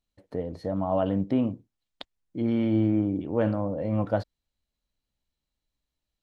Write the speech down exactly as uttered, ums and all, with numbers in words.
este, él se llamaba Valentín. Y bueno, en ocasiones